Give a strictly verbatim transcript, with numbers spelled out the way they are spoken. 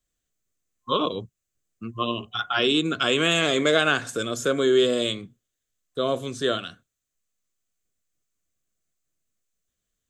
Oh, no, a- ahí, ahí me, ahí me ganaste, no sé muy bien cómo funciona.